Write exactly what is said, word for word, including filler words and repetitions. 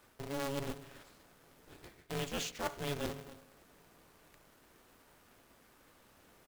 And it just struck me that